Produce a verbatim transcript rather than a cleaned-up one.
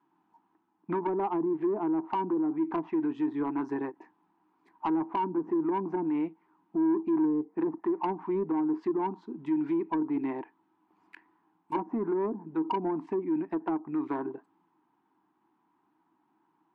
Nous voilà arrivés à la fin de la vie cachée de Jésus à Nazareth, à la fin de ces longues années où il est resté enfoui dans le silence d'une vie ordinaire. Voici l'heure de commencer une étape nouvelle.